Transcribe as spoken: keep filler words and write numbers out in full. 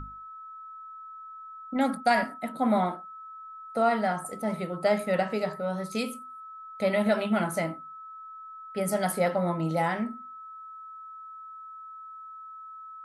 No, total, es como todas las, estas dificultades geográficas que vos decís, que no es lo mismo, no sé, pienso en una ciudad como Milán.